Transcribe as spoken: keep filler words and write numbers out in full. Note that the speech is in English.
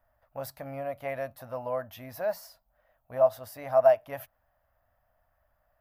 was communicated to the Lord Jesus. We also see how that gift